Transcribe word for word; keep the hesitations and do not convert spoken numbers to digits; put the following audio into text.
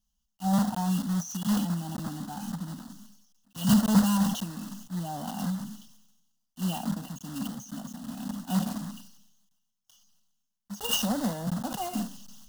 L I E C, and then I'm gonna go, gonna go back to yellow. Yeah, because I need to smell something. Okay. This is shorter. Okay.